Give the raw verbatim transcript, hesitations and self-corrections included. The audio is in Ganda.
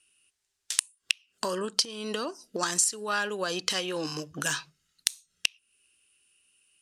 Olutindo wansi waalwo wayitayo omugga.